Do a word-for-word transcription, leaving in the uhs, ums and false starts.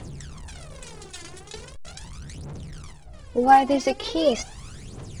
Why, there's a key.